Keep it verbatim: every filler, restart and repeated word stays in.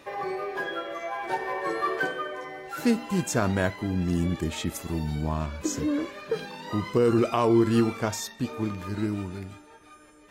Fetița mea cu minte și frumoasă, cu părul auriu ca spicul grâului,